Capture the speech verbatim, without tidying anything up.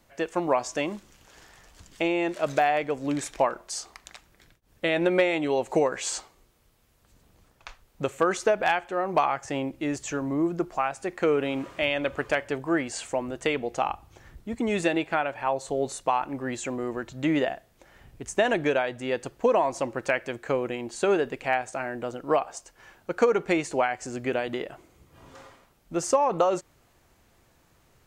it from rusting, and a bag of loose parts. And the manual, of course. The first step after unboxing is to remove the plastic coating and the protective grease from the tabletop. You can use any kind of household spot and grease remover to do that. It's then a good idea to put on some protective coating so that the cast iron doesn't rust. A coat of paste wax is a good idea. The saw does